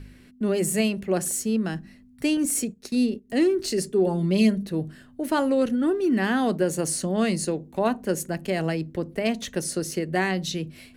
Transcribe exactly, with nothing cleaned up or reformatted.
No exemplo acima, tem-se que, antes do aumento, o valor nominal das ações ou cotas daquela hipotética sociedade